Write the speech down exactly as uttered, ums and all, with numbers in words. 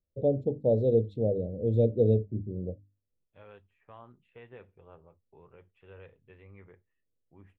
Yapan çok fazla rapçi var yani. Özellikle rap kültüründe. Evet, şu an şey de yapıyorlar bak, bu rapçilere dediğin gibi